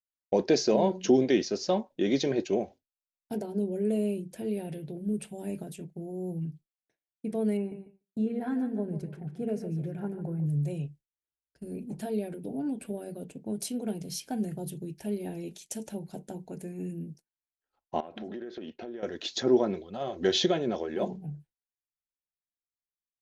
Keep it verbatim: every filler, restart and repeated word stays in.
어땠어? 음, 좋은 데 있었어? 얘기 좀 해줘. 아, 나는 원래 이탈리아를 너무 좋아해가지고, 이번에 일하는 거는 이제 독일에서 일을 하는 거였는데, 그 이탈리아를 너무 좋아해가지고, 친구랑 이제 시간 내가지고 이탈리아에 기차 타고 갔다 왔거든. 아, 독일에서 이탈리아를 기차로 가는구나. 몇 시간이나 걸려? 어,